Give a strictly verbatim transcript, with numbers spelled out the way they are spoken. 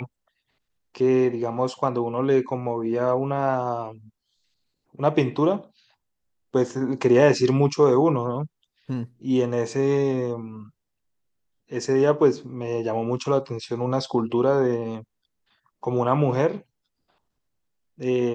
que, digamos, cuando uno le conmovía una, una pintura, pues quería decir mucho de uno, ¿no? Mm, Y en ese, mm, ese día, pues me llamó mucho la atención una escultura de como una mujer